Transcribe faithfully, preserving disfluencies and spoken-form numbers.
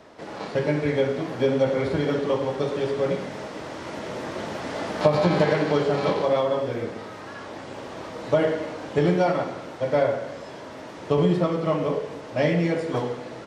Secondary health అదేవిధంగా territory హెల్త్లో focus చేసుకొని first and second పొజిషన్లో రావడం జరిగింది. బట్ తెలంగాణ గత తొమ్మిది సంవత్సరంలో నైన్ ఇయర్స్లో